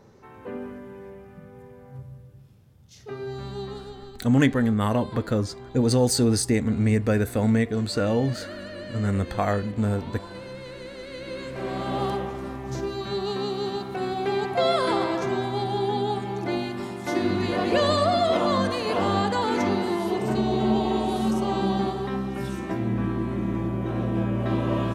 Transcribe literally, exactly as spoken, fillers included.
I'm only bringing that up because it was also the statement made by the filmmaker themselves, and then the part, the, the